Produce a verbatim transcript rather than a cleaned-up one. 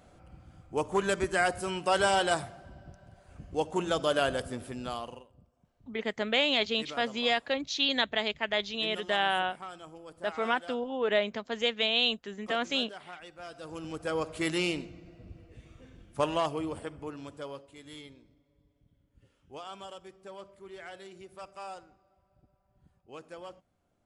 وكل بدعة ضلالة وكل ضلالة في النار. Também a gente fazia cantina para arrecadar dinheiro da, da formatura, então fazia eventos, então assim. فالله يحب المتوكلين وأمر بالتوكل عليه فقال وتوكل